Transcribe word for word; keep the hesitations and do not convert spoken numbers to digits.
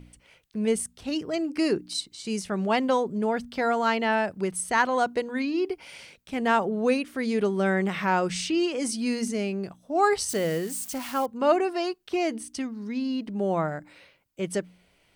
Miss Caitlin Gooch. She's from Wendell, North Carolina with Saddle Up and Read. Cannot wait for you to learn how she is using horses to help motivate kids to read more. It's a